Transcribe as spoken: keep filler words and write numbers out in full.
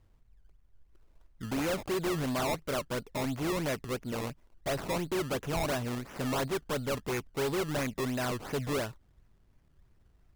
D S P ਦੀ ਹਿਮਾਇਤ ਪ੍ਰਾਪਤ ਐਨ ਜੀ ਓ network ਨੇ ਐਸ ਐਨ ਟੀ ਬਠਿਆਉ ਰਾਹੀਂ ਸਮਾਜਿਕ ਪੱਧਰ ਤੇ ਕੋਵਿਡ ਨਾਈਨਟੀਨ ਨਾਲ ਸਿੱਝਿਆ।